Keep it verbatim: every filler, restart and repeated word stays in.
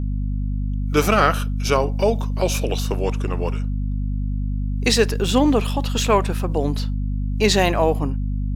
De vraag zou ook als volgt verwoord kunnen worden. Is het zonder God gesloten verbond in zijn ogen